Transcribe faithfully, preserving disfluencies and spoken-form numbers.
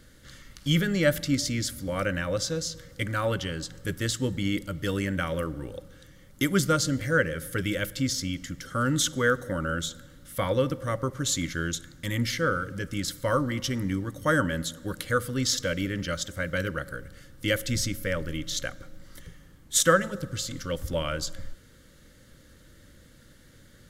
Even the F T C's flawed analysis acknowledges that this will be a billion-dollar rule. It was thus imperative for the F T C to turn square corners, follow the proper procedures, and ensure that these far-reaching new requirements were carefully studied and justified by the record. The F T C failed at each step. Starting with the procedural flaws,